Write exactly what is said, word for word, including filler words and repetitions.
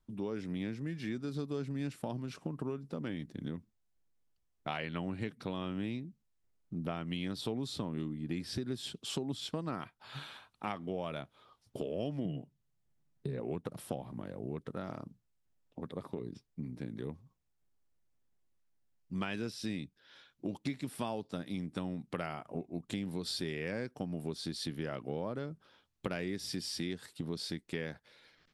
dou as minhas medidas, eu dou as minhas formas de controle também, entendeu? Aí não reclamem da minha solução, eu irei solucionar. Agora, como? É outra forma, é outra, outra coisa, entendeu? Mas assim, o que que falta então para o, o quem você é, como você se vê agora, para esse ser que você quer